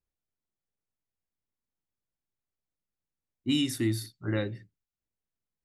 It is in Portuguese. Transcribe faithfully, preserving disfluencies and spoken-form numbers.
Isso, isso, verdade.